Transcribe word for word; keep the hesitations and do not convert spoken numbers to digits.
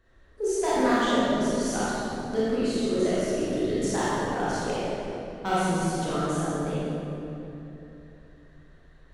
The step matchup, Mister Sutton. The priest who was executed in Stafford last year, asked Missus John suddenly.